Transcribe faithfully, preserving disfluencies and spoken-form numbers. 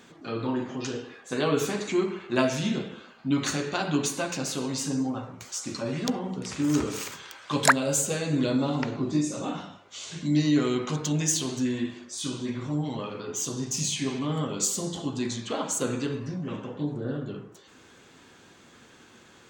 euh, dans les projets. C'est-à-dire le fait que la ville ne crée pas d'obstacle à ce ruissellement-là. Ce qui n'est pas évident, hein, parce que euh, quand on a la Seine ou la Marne à côté, ça va. Mais euh, quand on est sur des, sur des grands, euh, sur des tissus urbains euh, sans trop d'exutoire, ça veut dire double importance derrière de...